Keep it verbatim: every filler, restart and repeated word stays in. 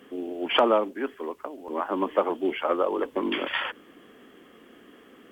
وان شاء الله ربي يوصل. احنا ما نستغربوش هذا، ولكن